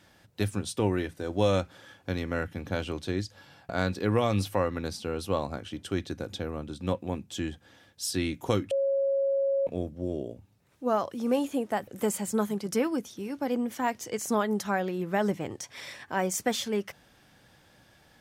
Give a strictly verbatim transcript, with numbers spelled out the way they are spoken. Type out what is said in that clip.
Different story if there were any American casualties. And Iran's foreign minister as well actually tweeted that Tehran does not want to see, quote, or war. Well, you may think that this has nothing to do with you, but in fact, it's not entirely irrelevant, uh, especially...